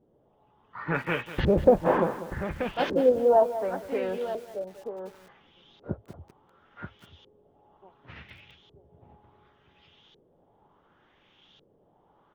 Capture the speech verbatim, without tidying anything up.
That's the U S thing too.